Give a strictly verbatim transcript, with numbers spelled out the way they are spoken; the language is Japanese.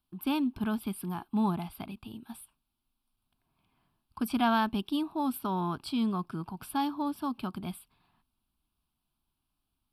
全プロセスが網羅されています。こちらは北京放送中国国際放送局です。